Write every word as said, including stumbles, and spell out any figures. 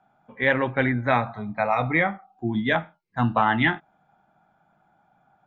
Era localizzato in Calabria, Puglia, Campania